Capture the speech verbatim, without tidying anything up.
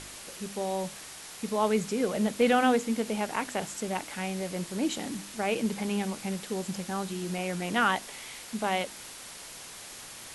people people always do, and that they don't always think that they have access to that kind of information, right? And depending on what kind of tools and technology you may or may not, but